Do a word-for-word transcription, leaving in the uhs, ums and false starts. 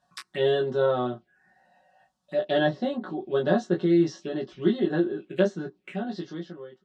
and uh, and I think when that's the case, then it's really that, that's the kind of situation where it